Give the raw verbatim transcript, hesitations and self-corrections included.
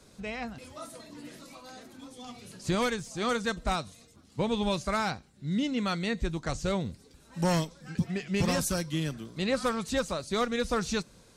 Senhores, senhores deputados, vamos mostrar minimamente educação. Bom, M- ministro, prosseguindo. Ministro da Justiça, senhor ministro da Justiça.